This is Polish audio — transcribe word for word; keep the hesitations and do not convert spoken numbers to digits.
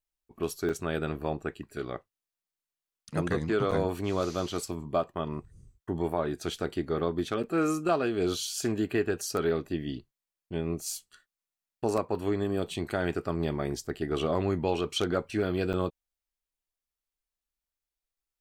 Po prostu jest na jeden wątek i tyle. Tam okay, dopiero okay. w New Adventures of Batman próbowali coś takiego robić, ale to jest dalej, wiesz, syndicated serial T V. Więc poza podwójnymi odcinkami to tam nie ma nic takiego, że o mój Boże, przegapiłem jeden odcinek.